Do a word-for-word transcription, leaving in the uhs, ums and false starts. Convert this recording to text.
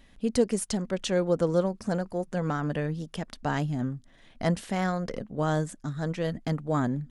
He took his temperature with a little clinical thermometer he kept by him and found it was one hundred and one.